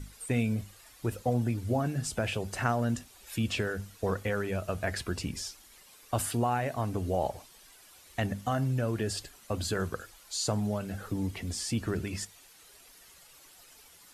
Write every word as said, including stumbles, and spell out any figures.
thing with only one special talent, feature, or area of expertise. A fly on the wall. An unnoticed observer. Someone who can secretly